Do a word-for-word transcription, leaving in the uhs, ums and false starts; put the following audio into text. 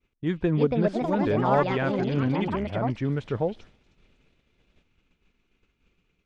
You've been with Miss Linden all the afternoon and evening, haven't you, Mister Holt?